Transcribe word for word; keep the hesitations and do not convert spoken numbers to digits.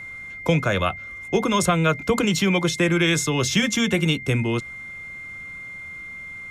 今回は奥野さんが特に注目しているレースを集中的に展望